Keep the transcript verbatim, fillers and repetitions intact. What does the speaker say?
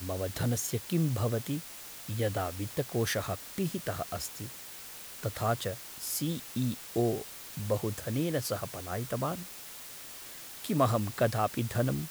मम धनस्य किं भवति यदा वित्तकोषः पिहितः अस्ति, तथा च सी ई ओ बहुधनेन सह पलायितवान्? किमहं कदापि धनं